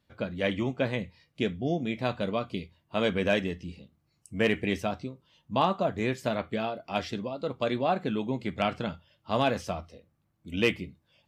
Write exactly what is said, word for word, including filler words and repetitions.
कर, या यूं कहें कि मुंह मीठा करवा के हमें विदाई देती है। मेरे प्रिय साथियों, मां का ढेर सारा प्यार, आशीर्वाद और परिवार के लोगों की प्रार्थना हमारे साथ है, लेकिन